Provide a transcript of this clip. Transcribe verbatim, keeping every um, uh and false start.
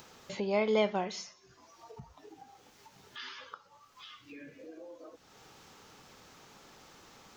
Fear Levers.